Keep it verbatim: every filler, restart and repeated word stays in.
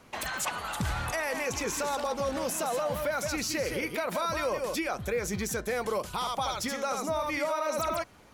É neste sábado no Salão Fest Xerri Carvalho, dia treze de setembro, a partir das nove horas da noite.